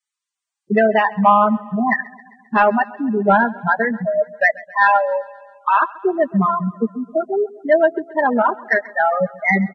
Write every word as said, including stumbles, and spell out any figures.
You know, that mom snap, how much we love motherhood, but how often as moms, we can sort of feel like we kind of lost ourselves and